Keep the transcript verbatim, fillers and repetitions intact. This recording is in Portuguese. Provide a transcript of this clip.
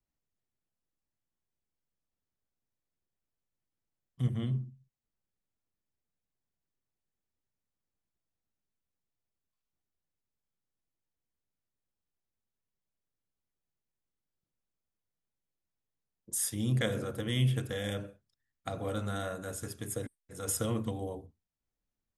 Uhum. Sim, cara, exatamente. Até agora na, nessa especialização, eu tô